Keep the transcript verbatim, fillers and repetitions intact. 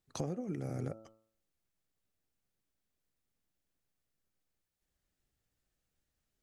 القاهرة ولا لأ؟